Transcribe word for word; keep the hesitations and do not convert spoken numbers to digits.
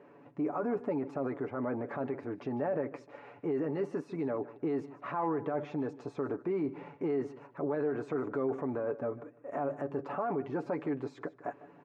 The other thing it sounds like you're talking about in the context of genetics is, and this is, you know, is how reductionist to sort of be, is whether to sort of go from the, the at, at the time, which just like you're describing,